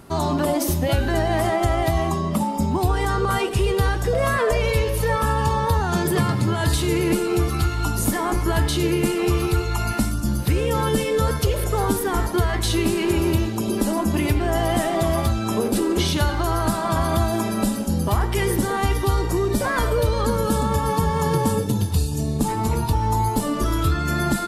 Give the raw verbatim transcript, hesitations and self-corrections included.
Bez tebe moja majkina kraljica zaplači, zaplači, violino tiho zaplači, dobri me podušava, pake znaj kolku tagu.